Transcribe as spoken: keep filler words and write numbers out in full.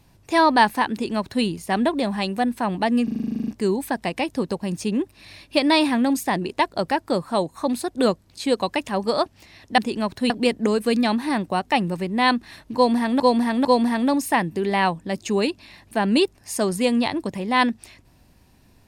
Theo bà Phạm Thị Ngọc Thủy, Giám đốc điều hành Văn phòng Ban nghiên cứu và cải cách thủ tục hành chính, hiện nay hàng nông sản bị tắc ở các cửa khẩu không xuất được, chưa có cách tháo gỡ. Đặng Thị Ngọc Thủy đặc biệt đối với nhóm hàng quá cảnh vào Việt Nam gồm hàng gồm hàng gồm hàng nông sản từ Lào là chuối và mít, sầu riêng nhãn của Thái Lan.